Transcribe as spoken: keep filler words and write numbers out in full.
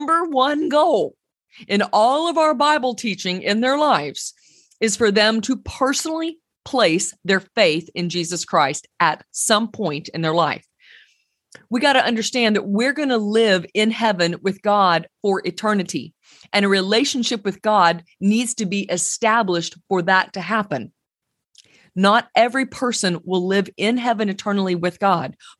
number one goal in all of our Bible teaching in their lives is for them to personally place their faith in Jesus Christ at some point in their life. We got to understand that we're going to live in heaven with God for eternity, and a relationship with God needs to be established for that to happen. Not every person will live in heaven eternally with God.